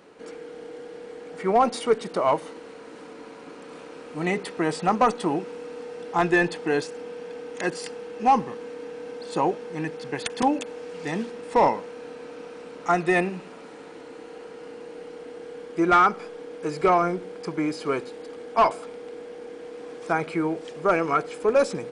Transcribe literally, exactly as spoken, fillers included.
If you want to switch it off, we need to press number two and then to press its number. So you need to press two, then four, and then the lamp is going to be switched off. Thank you very much for listening.